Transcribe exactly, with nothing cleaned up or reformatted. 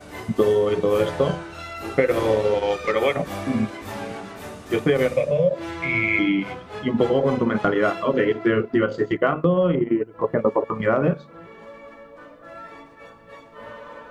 y todo, y todo esto. Pero, pero bueno, yo estoy abierto a todo y, y un poco con tu mentalidad, ¿no? De ir diversificando y ir cogiendo oportunidades.